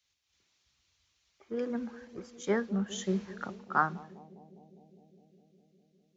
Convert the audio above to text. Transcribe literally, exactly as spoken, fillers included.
фильм исчезнувший капкан